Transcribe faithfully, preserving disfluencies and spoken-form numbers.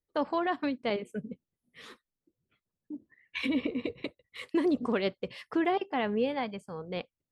とホラーみたいですね。何これって。暗いから見えないですもんね。